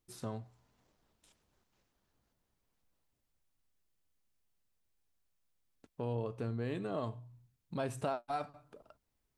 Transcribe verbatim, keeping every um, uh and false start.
são. Pô, também não. Mas tá.